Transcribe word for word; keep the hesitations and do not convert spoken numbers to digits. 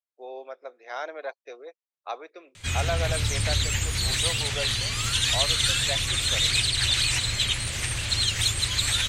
को मतलब ध्यान में रखते हुए अभी तुम अलग-अलग डेटा सेट को ढूँढो गूगल से और उससे प्रैक्टिस करो।